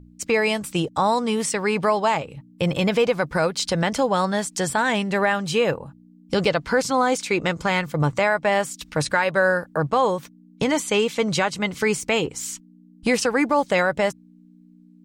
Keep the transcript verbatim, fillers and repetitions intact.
Experience the all-new Cerebral Way, an innovative approach to mental wellness designed around you. You'll get a personalized treatment plan from a therapist, prescriber, or both in a safe and judgment-free space. Your Cerebral therapist